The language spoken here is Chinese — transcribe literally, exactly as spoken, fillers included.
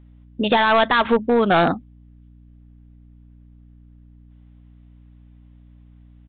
尼加拉瓜大瀑布呢？